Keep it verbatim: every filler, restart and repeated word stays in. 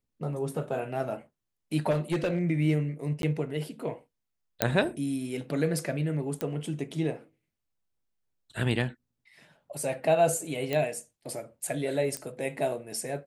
No me gusta para nada. Y cuando yo también viví un, un tiempo en México Ajá. y el problema es que a mí no me gusta mucho el tequila. Ah, mira. O sea, cada... Y allá es, o sea, salía a la discoteca, donde sea,